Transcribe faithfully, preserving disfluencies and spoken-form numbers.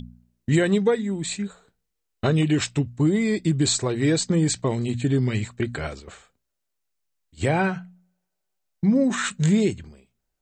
Я не боюсь их. Они лишь тупые и бессловесные исполнители моих приказов. Я муж ведьмы.